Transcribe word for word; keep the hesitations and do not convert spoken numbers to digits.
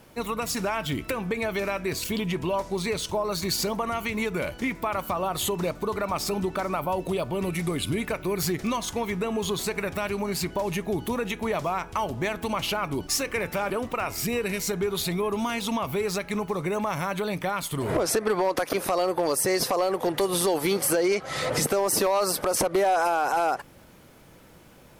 Dentro da cidade, também haverá desfile de blocos e escolas de samba na avenida. E para falar sobre a programação do Carnaval Cuiabano de dois mil e quatorze, nós convidamos o secretário municipal de Cultura de Cuiabá, Alberto Machado. Secretário, é um prazer receber o senhor mais uma vez aqui no programa Rádio Alencastro. É sempre bom estar aqui falando com vocês, falando com todos os ouvintes aí que estão ansiosos para saber a... a, a...